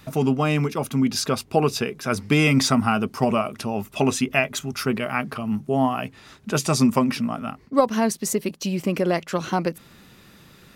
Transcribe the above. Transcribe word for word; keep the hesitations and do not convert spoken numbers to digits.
For the way in which often we discuss politics as being somehow the product of policy X will trigger outcome Y, it just doesn't function like that. Rob, how specific do you think electoral habits